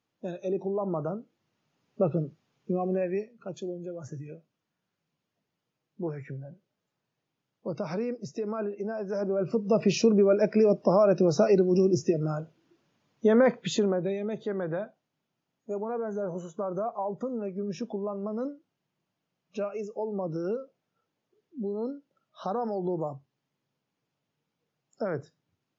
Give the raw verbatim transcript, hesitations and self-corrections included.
Yani eli kullanmadan, bakın İmam-ı Nevevi kaç yıl önce bahsediyor bu hükümden. Ve tahrim istimalil ina'i zehebi vel fidda fi şurbi vel ekli ve tahareti ve sairi vucuhul istimal. Yemek pişirmede, yemek yemede ve buna benzer hususlarda altın ve gümüşü kullanmanın caiz olmadığı, bunun haram olduğu bab. Evet.